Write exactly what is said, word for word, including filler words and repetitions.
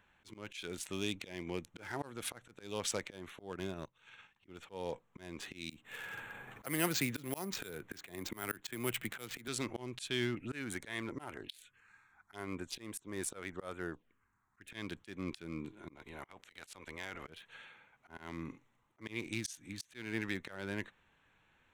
as much as the league game would. However, the fact that they lost that game four nil, you would have thought meant he... I mean, obviously he doesn't want to, this game to matter too much because he doesn't want to lose a game that matters. And it seems to me as though he'd rather pretend it didn't and, and you know, hope to get something out of it. Um, I mean, he's he's doing an interview with Gary Lineker